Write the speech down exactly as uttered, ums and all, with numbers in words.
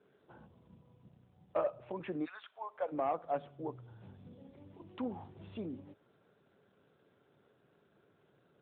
'n funksionele skool kan maak as ook toesien